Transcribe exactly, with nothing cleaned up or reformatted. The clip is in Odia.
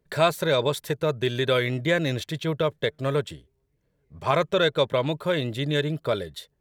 ଖାସ୍‌ରେ ଅବସ୍ଥିତ ଦିଲ୍ଲୀର ଇଣ୍ଡିଆନ୍ ଇନଷ୍ଟିଚ୍ୟୁଟ୍ ଅଫ୍ ଟେକ୍ନୋଲୋଜି, ଭାରତର ଏକ ପ୍ରମୁଖ ଇଞ୍ଜିନିୟରିଂ କଲେଜ ।